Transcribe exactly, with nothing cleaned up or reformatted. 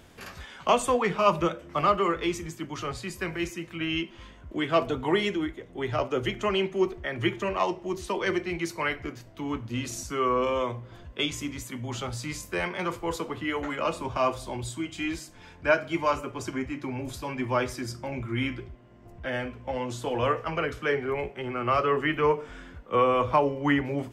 Also, we have the another A C distribution system. Basically, we have the grid, we, we have the Victron input and Victron output, so everything is connected to this uh, A C distribution system. And of course, over here we also have some switches that give us the possibility to move some devices on grid and on solar. I'm gonna explain to you in another video uh, how we move